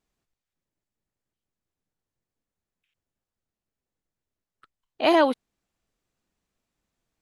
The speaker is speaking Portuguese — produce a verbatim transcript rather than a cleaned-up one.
É, o